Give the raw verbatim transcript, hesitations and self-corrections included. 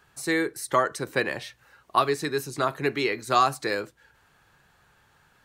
suit start to finish. Obviously, this is not going to be exhaustive,